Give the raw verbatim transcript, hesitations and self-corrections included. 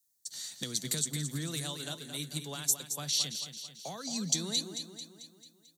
And it was because we really held it up and made people ask the question, are you doing